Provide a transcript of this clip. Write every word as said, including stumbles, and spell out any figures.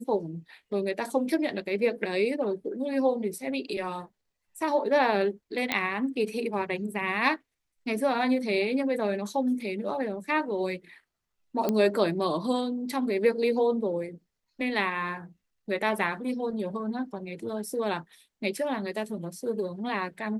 phủng, rồi người ta không chấp nhận được cái việc đấy, rồi cũng ly hôn thì sẽ bị uh, xã hội rất là lên án, kỳ thị hoặc đánh giá. Ngày xưa là như thế nhưng bây giờ nó không thế nữa, bây giờ nó khác rồi. Mọi người cởi mở hơn trong cái việc ly hôn rồi, nên là người ta dám ly hôn nhiều hơn á. Còn ngày xưa xưa là ngày trước là người ta thường có xu hướng là cam